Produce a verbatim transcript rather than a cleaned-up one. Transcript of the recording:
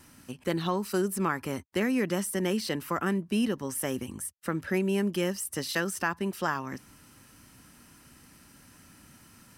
than Whole Foods Market. They're your destination for unbeatable savings, from premium gifts to show-stopping flowers.